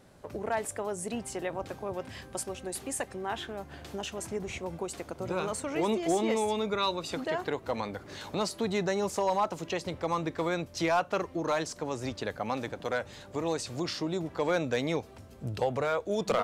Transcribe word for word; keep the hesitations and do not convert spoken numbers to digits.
уральского зрителя. Вот такой вот послужной список нашего, нашего следующего гостя, который да. у нас уже он, здесь он, есть. Он играл во всех да. тех трех командах. У нас в студии Данил Соломатов, участник команды КВН «Театр уральского зрителя», команды, которая вырвалась в высшую лигу КВН. Данил, доброе утро!